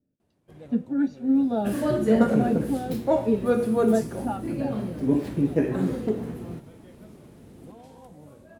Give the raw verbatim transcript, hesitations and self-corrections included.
The first rule of Fight Club is let's talk about it.